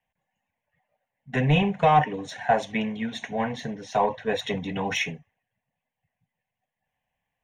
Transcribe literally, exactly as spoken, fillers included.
The name Carlos has been used once in the Southwest Indian Ocean.